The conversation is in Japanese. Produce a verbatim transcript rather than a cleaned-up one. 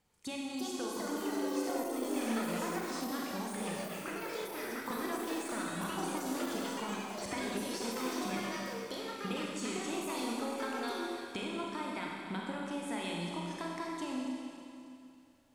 県民主党国民民主党推薦の山崎氏が当選。小室圭さん、眞子さんの結婚、ふたりで記者会見。米中経済の高官が電話会談、マクロ経済や二国間関係に